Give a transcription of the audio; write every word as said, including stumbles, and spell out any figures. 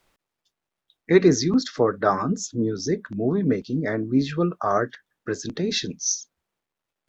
It is used for dance, music, movie making and visual art presentations.